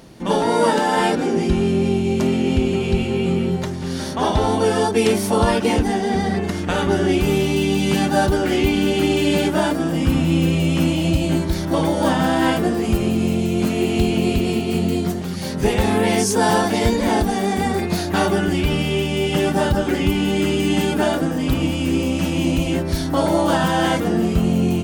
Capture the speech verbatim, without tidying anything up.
Oh, I believe all will be forgiven. I believe, I believe, I believe. Oh, I believe there is love in heaven. I believe, I believe, I believe. Oh, I believe.